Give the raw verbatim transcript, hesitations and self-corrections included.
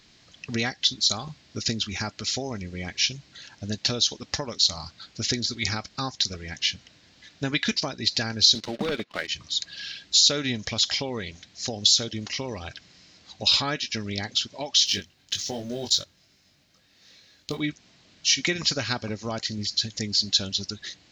reactants are, the things we have before any reaction, and then tell us what the products are, the things that we have after the reaction. Now we could write these down as simple word equations. Sodium plus chlorine forms sodium chloride, or hydrogen reacts with oxygen to form water. But we should get into the habit of writing these things in terms of the